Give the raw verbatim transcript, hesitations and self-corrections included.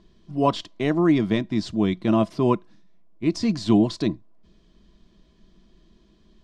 watched every event this week and I've thought, it's exhausting.